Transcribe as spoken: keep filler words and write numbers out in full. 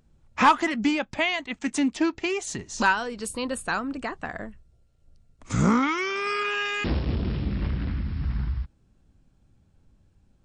How could it be a pant if it's in two pieces? Well, you just need to sew them together.